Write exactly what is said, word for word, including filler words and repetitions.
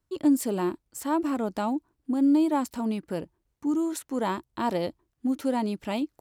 बे ओनसोला सा भारतआव मोननै राजथावनिफोर पुरुषपुरा आरो मथुरानिफ्राय